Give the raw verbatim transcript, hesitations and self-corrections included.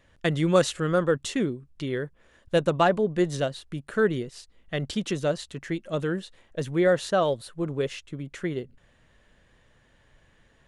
And you must remember too, dear, that the Bible bids us be courteous and teaches us to treat others as we ourselves would wish to be treated.